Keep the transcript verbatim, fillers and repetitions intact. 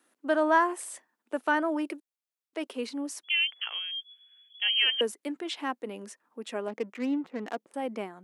But alas, the final week of vacation was those impish happenings which are like a dream turned upside down.